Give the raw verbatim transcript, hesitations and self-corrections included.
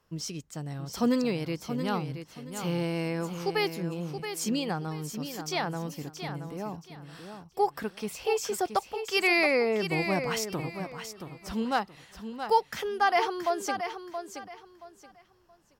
음식 있잖아요. 음식 저는요 있잖아요. 예를 들면, 저는요, 예를 들면 제 후배 중에 후배 지민 아나운서, 지민 수지 아나운서 이렇게 있는데요. 꼭 그렇게 셋이서 떡볶이를 먹어야 맛있더라고요. 맛있더라고요. 정말 정말 꼭 한 달에 한 번씩 한 번씩